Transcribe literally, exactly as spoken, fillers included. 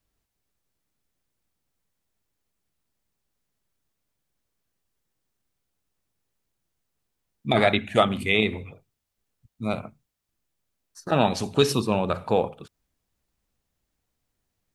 magari più amichevole. Eh. No, no, su questo sono d'accordo.